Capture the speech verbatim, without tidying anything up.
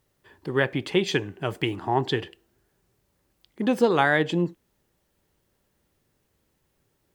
the reputation of being haunted. It is a large and